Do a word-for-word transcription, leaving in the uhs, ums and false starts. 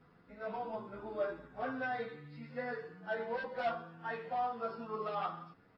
in the home of Nubuwwat. One night, she says, I woke up, I found Rasulullah.